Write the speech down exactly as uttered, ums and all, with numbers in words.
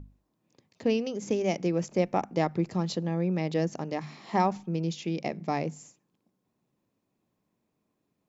clinics said that they will step up their precautionary measures on their Health Ministry advice